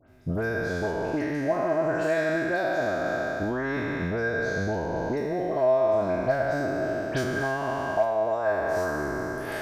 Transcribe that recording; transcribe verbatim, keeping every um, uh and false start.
This book, if you want to understand the depth, read this book. It will cause an intestine to come all the way through.